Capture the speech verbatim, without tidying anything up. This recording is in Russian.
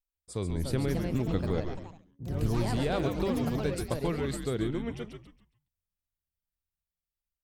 осознанные. Все мы, ну, как бы, друзья, вот тоже вот эти похожие истории. Ну, мы что-то